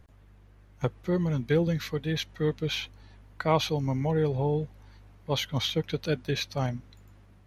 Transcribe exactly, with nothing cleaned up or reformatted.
A permanent building for this purpose, Castle Memorial Hall, was constructed at this time.